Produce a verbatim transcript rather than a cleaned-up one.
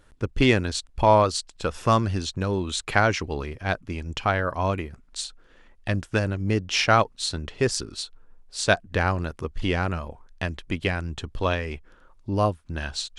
The pianist paused to thumb his nose casually at the entire audience, and then amid shouts and hisses, sat down at the piano and began to play Love Nest.